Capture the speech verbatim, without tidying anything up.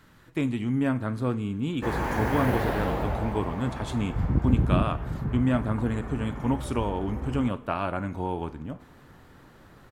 그때 이제 윤미향 당선인이 이것을 거부한 것에 대한 어떤 근거로는 자신이 보니까 윤미향 당선인의 표정이 곤혹스러운 표정이었다라는 거거든요.